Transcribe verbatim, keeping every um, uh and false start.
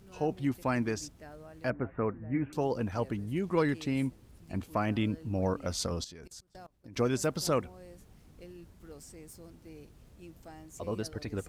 Hope you find this episode useful in helping you grow your team and finding more associates. Enjoy this episode. Although this particular